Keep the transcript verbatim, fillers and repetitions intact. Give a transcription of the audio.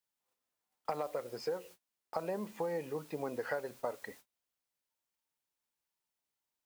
Al atardecer, Alem fue el último en dejar el parque.